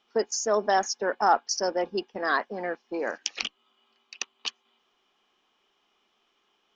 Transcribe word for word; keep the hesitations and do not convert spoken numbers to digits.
put Sylvester up so that he cannot interfere.